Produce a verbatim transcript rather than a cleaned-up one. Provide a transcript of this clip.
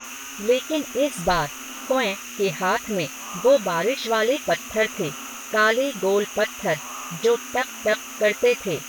लेकिन इस बार क्वें के हाथ में वो बारिश वाले पत्थर थे, काले गोल पत्थर जो टप टप करते थे।